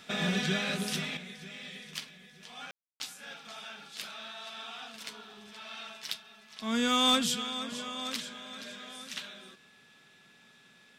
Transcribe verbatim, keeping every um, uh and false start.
آیا